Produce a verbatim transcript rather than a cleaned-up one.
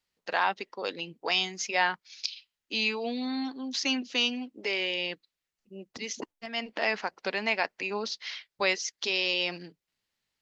tráfico, delincuencia y un, un sinfín de, mm, tristemente, de factores negativos, pues que